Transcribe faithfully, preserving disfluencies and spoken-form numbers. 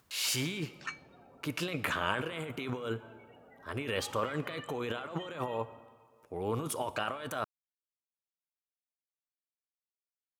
She, कितले घाण रे हें टेबल. आनी रेस्टॉरंट काय कोयराडो मरे हो. पळोवनूच ओंकारो येता.